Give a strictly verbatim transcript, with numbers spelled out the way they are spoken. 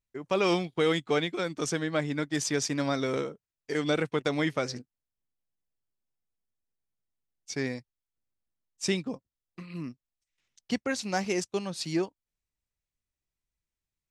Palo es un juego icónico, entonces me imagino que sí o sí nomás lo... Es una respuesta muy fácil. Sí. Cinco. ¿Qué personaje es conocido